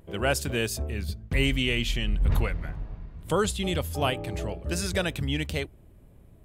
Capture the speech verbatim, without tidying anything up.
The rest of this is aviation equipment. First, you need a flight controller. This is going to communicate